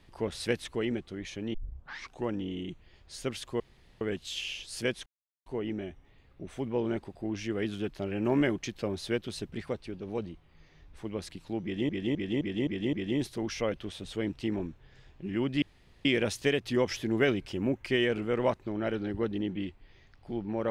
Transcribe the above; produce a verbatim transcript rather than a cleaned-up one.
Ko svetsko ime to više nije muško ni srpsko, već svetsko ime u fudbalu, neko ko uživa izuzetan renome, u čitavom svetu se prihvatio da vodi fudbalski klub Jedinstvo, ušao je tu sa svojim timom ljudi i rasteretio opštinu velike muke, jer verovatno u narednoj godini bi klub morao